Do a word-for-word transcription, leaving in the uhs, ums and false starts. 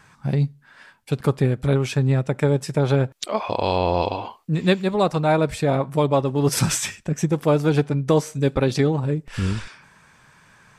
Hej? Všetko tie prerušenia a také veci, takže oh. ne, nebola to najlepšia voľba do budúcnosti. Tak si to povedzme, že ten DOS neprežil, hej. Hmm.